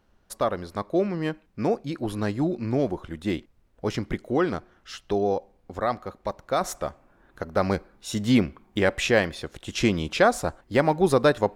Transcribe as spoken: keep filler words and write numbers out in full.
старыми знакомыми, но и узнаю новых людей. Очень прикольно, что в рамках подкаста, когда мы сидим и общаемся в течение часа, я могу задать вопрос